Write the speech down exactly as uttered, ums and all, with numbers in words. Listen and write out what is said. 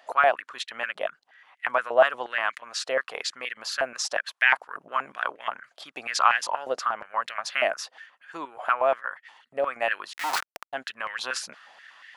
quietly pushed him in again, and by the light of a lamp on the staircase made him ascend the steps backward one by one, keeping his eyes all the time on Mordaunt's hands, who, however, knowing that it was you, attempted no resistance.